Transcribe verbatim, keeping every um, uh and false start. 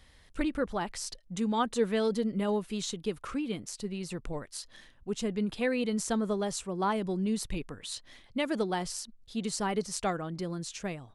Pretty perplexed, Dumont d'Urville didn't know if he should give credence to these reports, which had been carried in some of the less reliable newspapers. Nevertheless, he decided to start on Dillon's trail.